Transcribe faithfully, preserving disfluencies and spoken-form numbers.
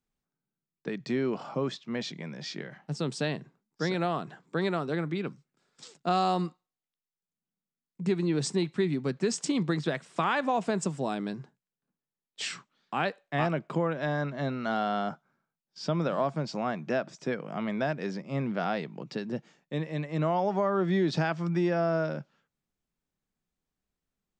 They do host Michigan this year. That's what I'm saying. Bring so. it on. Bring it on. They're going to beat them. Um, giving you a sneak preview, but this team brings back five offensive linemen. I and I, a quarter and and uh, some of their offensive line depth too. I mean, that is invaluable. To, to in in in all of our reviews, half of the uh,